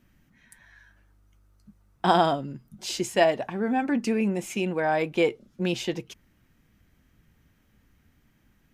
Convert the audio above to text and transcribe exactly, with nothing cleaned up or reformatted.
Um, she said, I remember doing the scene where I get Misha to